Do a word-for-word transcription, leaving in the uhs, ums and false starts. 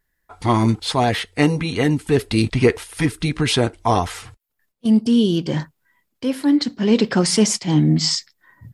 com slash N B N fifty to get fifty percent off. Indeed, different political systems,